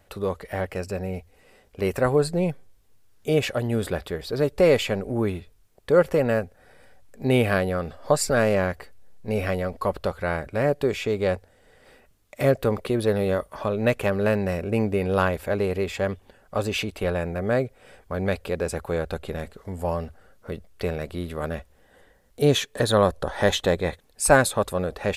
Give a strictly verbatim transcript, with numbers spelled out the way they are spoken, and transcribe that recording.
tudok elkezdeni létrehozni, és a newsletters. Ez egy teljesen új történet, néhányan használják, néhányan kaptak rá lehetőséget. El tudom képzelni, hogy ha nekem lenne LinkedIn Live elérésem, az is itt jelenne meg, majd megkérdezek olyat, akinek van, hogy tényleg így van-e. És ez alatt a hashtagek, száz hatvanöt hashtag